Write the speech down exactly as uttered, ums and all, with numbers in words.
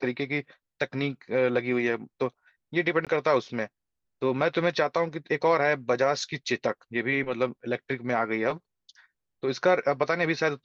तरीके की तकनीक अ, लगी हुई है, तो ये डिपेंड करता है उसमें। तो मैं तुम्हें चाहता हूँ कि एक और है बजाज की चेतक, ये भी मतलब इलेक्ट्रिक में आ गई है अब। तो इसका अ, पता नहीं, अभी शायद